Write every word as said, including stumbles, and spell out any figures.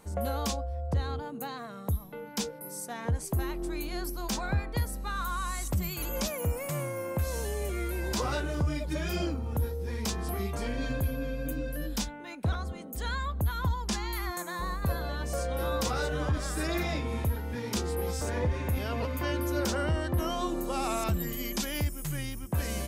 There's no doubt about satisfactory is the word despised to you. Why do we do the things we do? Because we don't know better. So why do we say the things we say? Never meant to hurt nobody, baby, baby, baby.